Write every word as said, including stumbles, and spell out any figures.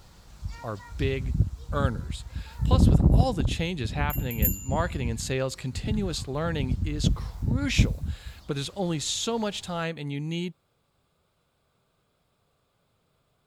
are big earners. Plus, with all the changes happening in marketing and sales, continuous learning is crucial. But there's only so much time, and you need